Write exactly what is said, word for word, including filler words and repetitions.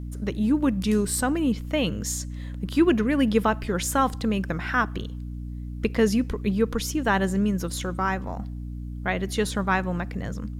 that you would do so many things, like you would really give up yourself to make them happy, because you you perceive that as a means of survival, right? It's your survival mechanism.